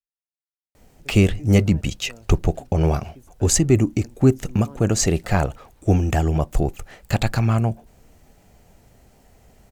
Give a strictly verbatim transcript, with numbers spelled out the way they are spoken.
Ker nyadibich to pok onwang'. Osebedo e kweth makwedo sirikal kuom ndalo mathoth. Kata kamano